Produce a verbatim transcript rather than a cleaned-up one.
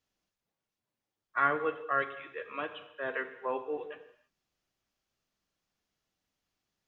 I would argue that much better global